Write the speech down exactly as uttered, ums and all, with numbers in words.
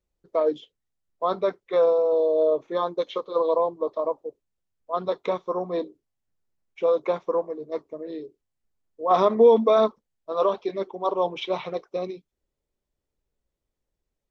انت عايزه. وعندك آه، في عندك شاطئ الغرام لو تعرفه. وعندك كهف رومل، شاطئ كهف رومل هناك جميل. واهمهم بقى، انا رحت هناك مره ومش رايح هناك تاني.